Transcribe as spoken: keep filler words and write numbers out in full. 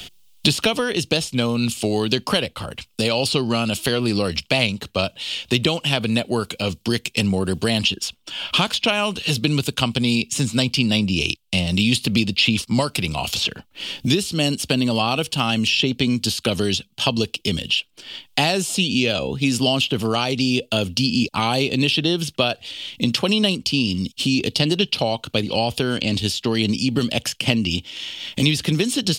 Discover is best known for their credit card. They also run a fairly large bank, but they don't have a network of brick-and-mortar branches. Hochschild has been with the company since nineteen ninety-eight, and he used to be the chief marketing officer. This meant spending a lot of time shaping Discover's public image. As C E O, he's launched a variety of D E I initiatives, but in twenty nineteen, he attended a talk by the author and historian Ibram X. Kendi, and he was convinced that